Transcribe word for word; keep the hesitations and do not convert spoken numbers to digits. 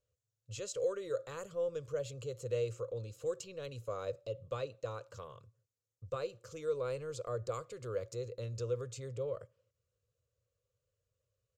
Just order your at-home impression kit today for only fourteen ninety-five at Byte dot com. Byte clear liners are doctor-directed and delivered to your door.